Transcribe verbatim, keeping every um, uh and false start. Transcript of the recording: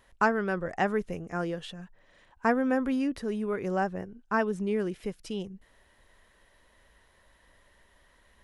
I remember everything, Alyosha. I remember you till you were eleven. I was nearly fifteen.